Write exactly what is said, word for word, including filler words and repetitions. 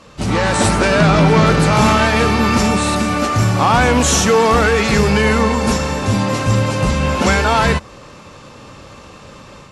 Yes, there were times, I'm sure you knew, when I